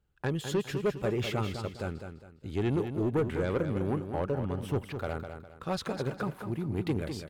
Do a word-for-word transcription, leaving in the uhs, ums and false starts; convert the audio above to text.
امہ سۭتۍ چھُس بہٕ پریشان سپدان ییٚلہ نہٕ اوبر ڈرائیور میون آرڈر منسوخ چھُ کران، خاص کر اگر کانٛہہ فوری میٹنگ آسہِ۔